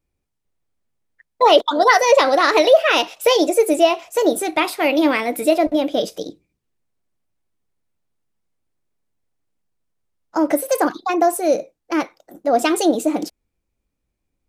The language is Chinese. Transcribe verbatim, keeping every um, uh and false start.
对，想不到，真的想不到，很厉害。所以你就是直接，所以你是 Bachelor 念完了，直接就念 PhD。哦，可是这种一般都是，那我相信你是很